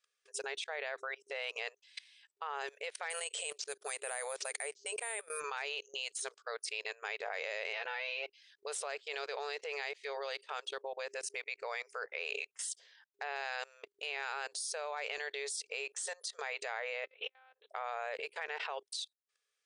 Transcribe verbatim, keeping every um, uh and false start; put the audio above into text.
and I tried everything, and um, it finally came to the point that I was like, I think I might need some protein in my diet, and I was like, you know, the only thing I feel really comfortable with is maybe going for eggs, um, and so I introduced eggs into my diet, and uh, it kind of helped